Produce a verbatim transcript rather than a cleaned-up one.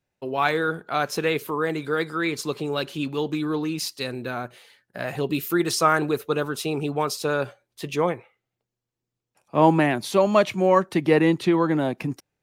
The wire uh, today for Randy Gregory. It's looking like he will be released, and uh, uh, he'll be free to sign with whatever team he wants to to join. Oh man, so much more to get into. We're gonna continue.